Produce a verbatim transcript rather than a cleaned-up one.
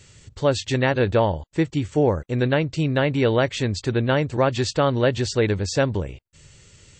plus Janata Dal, fifty-four in the nineteen ninety elections to the ninth Rajasthan Legislative Assembly.